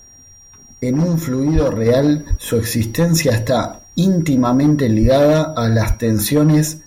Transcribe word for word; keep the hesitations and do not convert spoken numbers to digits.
En un fluido real, su existencia está íntimamente ligada a las tensiones